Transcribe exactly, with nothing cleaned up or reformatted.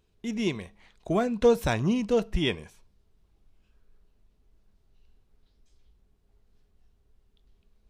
Y dime, ¿cuántos añitos tienes?